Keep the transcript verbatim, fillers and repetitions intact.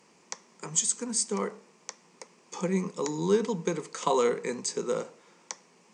I'm just going to start putting a little bit of color into the